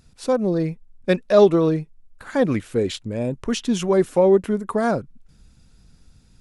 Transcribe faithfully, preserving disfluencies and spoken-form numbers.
Suddenly, an elderly, kindly-faced man pushed his way forward through the crowd.